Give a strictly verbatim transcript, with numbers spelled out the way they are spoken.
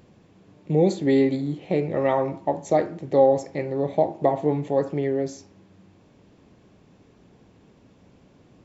most really hang around outside the doors and will hog bathroom for its mirrors